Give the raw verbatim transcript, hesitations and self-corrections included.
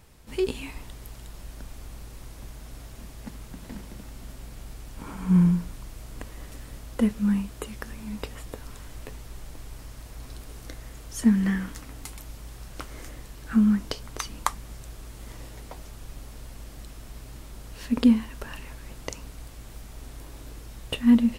the ear. Mm. That might tickle you just a little bit. So now I want you to forget about everything. Try to